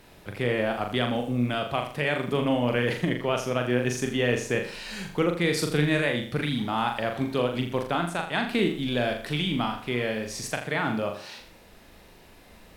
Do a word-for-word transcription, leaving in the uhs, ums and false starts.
Perché abbiamo un parterre d'onore qua su Radio S B S. Quello che sottolineerei prima è appunto l'importanza e anche il clima che si sta creando.